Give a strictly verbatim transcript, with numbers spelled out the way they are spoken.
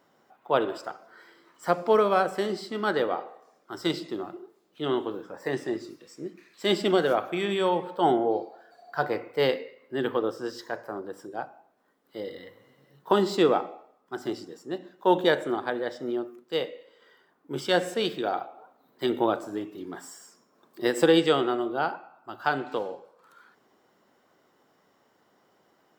こうありました。札幌は先週までは、先週というのは昨日のことですから先々週ですね。先週までは冬用布団をかけて寝るほど涼しかったのですが、えー、今週は、まあ、先週ですね、高気圧の張り出しによって蒸し暑い日が天候が続いています。えー、それ以上なのが、まあ、関東